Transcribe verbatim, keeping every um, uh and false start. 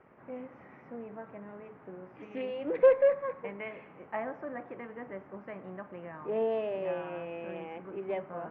Yes, so Eva cannot wait to swim. swim. And then I also like it there because there's also an indoor playground. Yeah, yeah, so it's good easier for her.